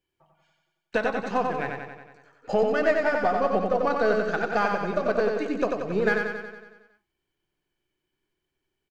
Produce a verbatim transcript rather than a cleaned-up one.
จะรับผิดชอบยังไงผมไม่ได้คาดหวังว่าผมต้องมาเจอสถานการณ์แบบนี้ต้องมาเจอจิ้งจกแบบนี้นะ